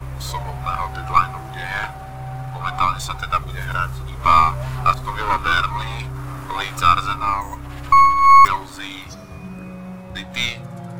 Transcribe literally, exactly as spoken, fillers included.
samotného deadlineu deje. Momentálne sa teda bude hrať iba Aston Villa Burnley, Leeds Arsenal, Chelsea City